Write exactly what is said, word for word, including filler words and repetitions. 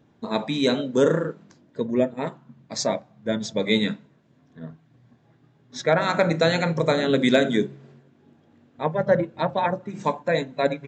api yang berkebulan asap dan sebagainya. Nah, sekarang akan ditanyakan pertanyaan lebih lanjut. Apa tadi? Apa arti fakta yang tadi